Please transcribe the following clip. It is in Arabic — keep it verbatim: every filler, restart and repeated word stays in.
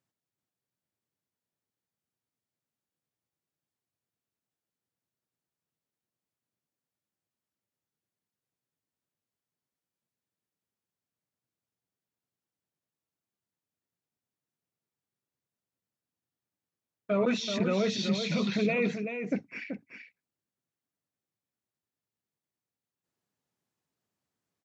ده وش ده وش الشغل لازم لازم.